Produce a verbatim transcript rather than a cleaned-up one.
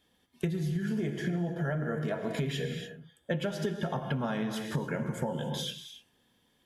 It is usually a tunable parameter of the application, adjusted to optimize program performance.